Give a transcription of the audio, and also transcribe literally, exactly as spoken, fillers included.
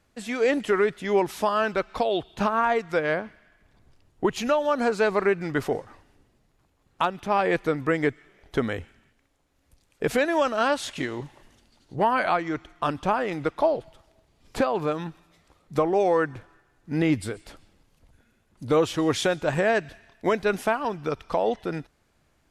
As you enter it, you will find a colt tied there, which no one has ever ridden before. Untie it and bring it to me. If anyone asks you, why are you untying the colt? Tell them, the Lord needs it. Those who were sent ahead went and found that colt and